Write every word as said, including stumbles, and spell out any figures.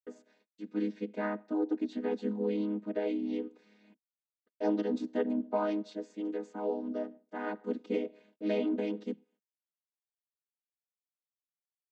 de purificar tudo que tiver de ruim por aí. É um grande turning point, assim, dessa onda, tá? Porque lembrem que